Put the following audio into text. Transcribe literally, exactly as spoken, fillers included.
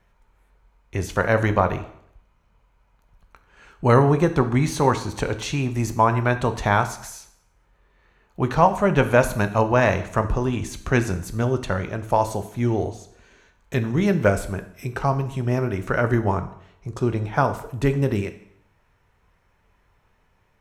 is for everybody. Where will we get the resources to achieve these monumental tasks? We call for a divestment away from police, prisons, military, and fossil fuels, and reinvestment in common humanity for everyone, including health, dignity,